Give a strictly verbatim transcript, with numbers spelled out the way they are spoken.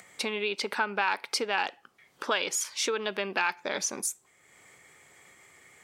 opportunity to come back to that place. She wouldn't have been back there since